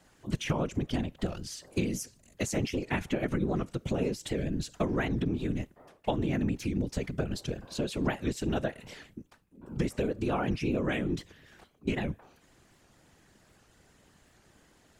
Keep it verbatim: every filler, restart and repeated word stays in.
What the charge mechanic does is, essentially, after every one of the player's turns, a random unit on the enemy team will take a bonus turn. So it's, a ra- it's another... There's the, the R N G around, you know,